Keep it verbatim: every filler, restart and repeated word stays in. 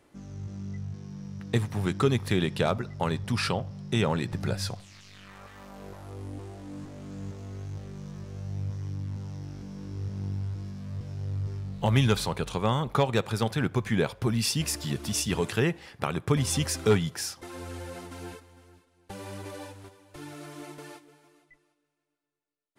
Et vous pouvez connecter les câbles en les touchant et en les déplaçant. En mille neuf cent quatre-vingt-un, Korg a présenté le populaire Polysix qui est ici recréé par le Polysix E X.